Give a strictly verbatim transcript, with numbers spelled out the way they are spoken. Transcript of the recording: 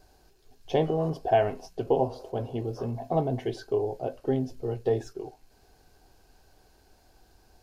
Chamberlain's parents divorced when he was in elementary school at Greensboro Day School.